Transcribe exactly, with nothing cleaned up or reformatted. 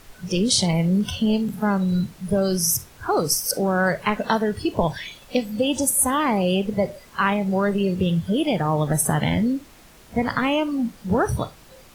recommendation came from those hosts or other people. If they decide that I am worthy of being hated all of a sudden, then I am worthless.